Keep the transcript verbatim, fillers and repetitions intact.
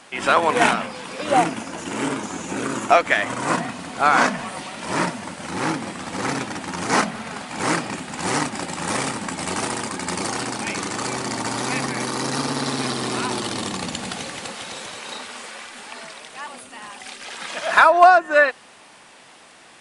I want to know. Okay. Alright. How was it?